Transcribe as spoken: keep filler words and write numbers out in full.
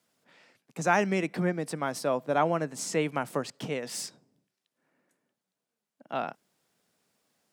Because I had made a commitment to myself that I wanted to save my first kiss. Uh,